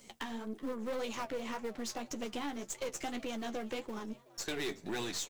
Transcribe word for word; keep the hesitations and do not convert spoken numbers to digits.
um, we're really happy to have your perspective again. It's it's going to be another big one. It's going to be a really